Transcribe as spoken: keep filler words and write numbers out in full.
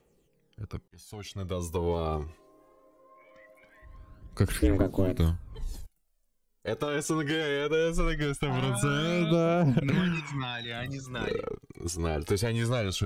Это песочный даст два. Как фильм какой-то. Это СНГ, это СНГ сто процентов. Ну, они знали, они знали. Знали, то есть они знали, что